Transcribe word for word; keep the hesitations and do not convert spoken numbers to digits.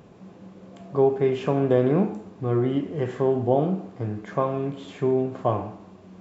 Goh Pei Siong Daniel Marie Ethel Bong and Chuang Hsueh Fang